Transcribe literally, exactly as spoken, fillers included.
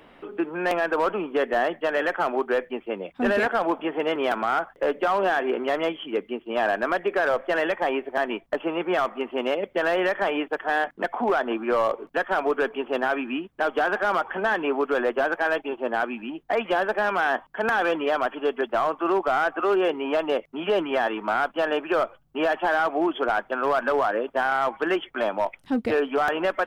နိုင်ငံသဘောတူညီချက်တိုင်းပြန်လည်လက်ခံဖို့အတွက်ပြင်ဆင်တယ်ပြန်လည်လက်ခံဖို့ပြင်ဆင်တဲ့နေရာမှာအကြောင်းအရာတွေအများကြီးရှိတယ်ပြင်ဆင်ရတာနံပါတ်တစ်ကတော့ပြန်လည်လက်ခံရေးစခန်းတွေအစင်းလေးပြအောင်ပြင်ဆင်တယ်ပြန်လည်လက်ခံရေးစခန်းနှစ်ခုကနေပြီးတော့လက်ခံဖို့အတွက်ပြင်ဆင်ထားပြီးပြီနောက်ဂျားစခန်းမှာခဏနေဖို့အတွက်လည်းဂျားစခန်းလည်းပြင်ဆင်ထားပြီးပြီအဲ့ဒီဂျားစခန်းမှာခဏပဲနေရမှာဖြစ်တဲ့အတွက်ကြောင့်သူတို့ကသူတို့ရဲ့နေရတဲ့နီးတဲ့နေရာတွေမှာပြန်လည်ပြီးတော့နေရာချထားဖို့ဆိုတာကျွန်တော်တို့ကလုပ်ရတယ်ဒါ village plan ပေါ့ဟုတ်ကဲ့ရွာတွေနဲ့ပတ်